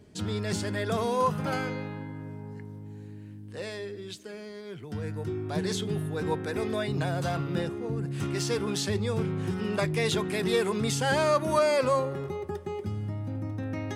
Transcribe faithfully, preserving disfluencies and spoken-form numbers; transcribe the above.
Mines en el ojal, desde luego parece un juego, pero no hay nada mejor que ser un señor de aquello que vieron mis abuelos.